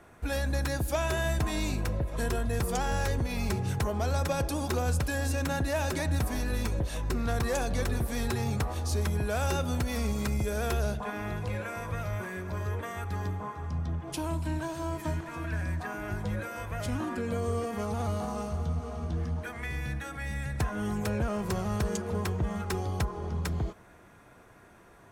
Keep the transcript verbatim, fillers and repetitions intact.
Plan they define me, they don't define me. From Alaba to Gustin, say now they I get the feeling, now they I get the feeling. Say you love me, yeah. Jungle lover, jungle lover, jungle lover.